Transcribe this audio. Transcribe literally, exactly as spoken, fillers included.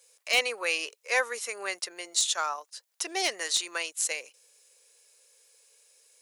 Anyway, everything went to Min's child. To Min, as you might say.